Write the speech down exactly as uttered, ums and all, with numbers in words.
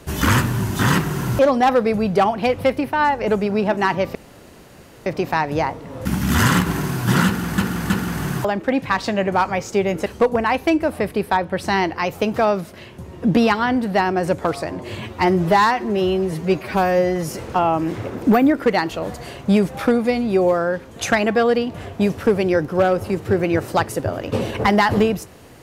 It'll never be we don't hit fifty-five. It'll be we have not hit fifty-five yet. Well, I'm pretty passionate about my students, but when I think of fifty-five percent, I think of beyond them as a person. And that means because um, when you're credentialed, you've proven your trainability, you've proven your growth, you've proven your flexibility. And that leaves